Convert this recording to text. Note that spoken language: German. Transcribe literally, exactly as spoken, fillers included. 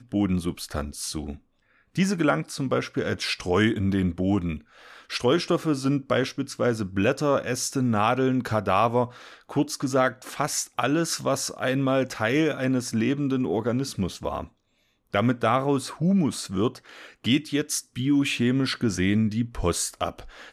Bodensubstanz zu. Diese gelangt zum Beispiel als Streu in den Boden. Streustoffe sind beispielsweise Blätter, Äste, Nadeln, Kadaver, kurz gesagt fast alles, was einmal Teil eines lebenden Organismus war. Damit daraus Humus wird, geht jetzt biochemisch gesehen die Post ab.